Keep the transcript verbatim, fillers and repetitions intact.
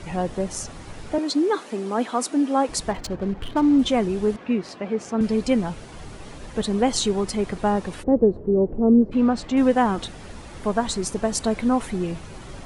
heard this. There is nothing my husband likes better than plum jelly with goose for his Sunday dinner. But unless you will take a bag of feathers for your plums, he must do without, for that is the best I can offer you.